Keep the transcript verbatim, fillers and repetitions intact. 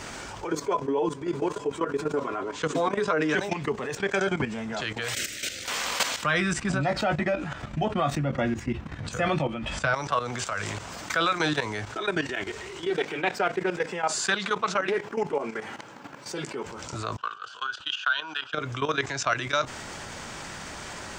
और इसका ब्लाउज भी बहुत खूबसूरत डिजाइन से बना हुआ है, शिफॉन की साड़ी है, शिफॉन के ऊपर इसमें कलर भी मिल जाएंगे। ठीक है, प्राइस इसकी सर? नेक्स्ट आर्टिकल बहुत मुनासिब है प्राइस इसकी, सेवन थाउजेंड सेवन थाउजेंड की साड़ी है, कलर मिल जाएंगे, कलर मिल जाएंगे। ये देखिए नेक्स्ट आर्टिकल देखें आप, सिल्क के ऊपर साड़ी है, टू टोन में सिल्क के ऊपर, जबरदस्त। और इसकी शाइन देखें और ग्लो देखें साड़ी का,